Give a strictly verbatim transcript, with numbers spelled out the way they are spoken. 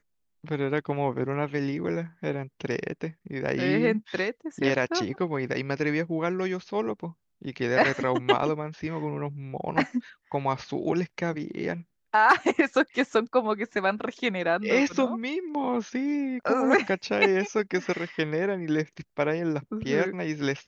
Pero era como ver una película, era entrete. Y de Es ahí, entrete, y era ¿cierto? chico, pues, y de ahí me atreví a jugarlo yo solo, pues. Y quedé retraumado más encima con unos monos como azules que habían. Ah, esos que son como que se van regenerando, Esos ¿no? mismos, sí, ¿cómo los cacháis? Esos que se regeneran y les disparáis en las Sí, piernas y les